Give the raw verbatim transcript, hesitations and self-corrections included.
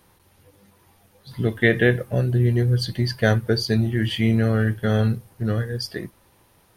It is located on the university's campus in Eugene, Oregon, United States.